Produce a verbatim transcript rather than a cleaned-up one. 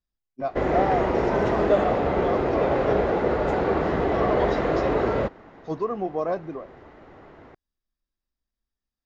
لا حضور المباريات دلوقتي.